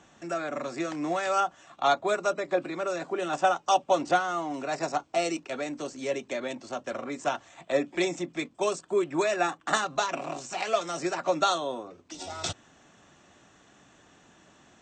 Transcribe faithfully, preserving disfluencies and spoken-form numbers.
versión nueva. Acuérdate que el primero de julio en la sala Upon Sound, gracias a Eric Eventos, y Eric Eventos aterriza el Príncipe Cosculluela a Barcelona, Ciudad Condal.